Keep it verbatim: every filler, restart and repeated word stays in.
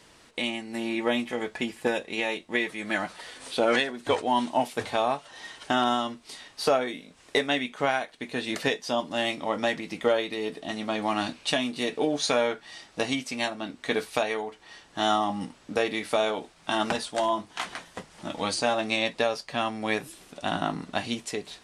in the Range Rover P thirty-eight rear view mirror. So here we've got one off the car. Um, so it may be cracked because you've hit something, or it may be degraded and you may want to change it. Also, the heating element could have failed. Um, they do fail, and this one that we're selling here does come with um, a heated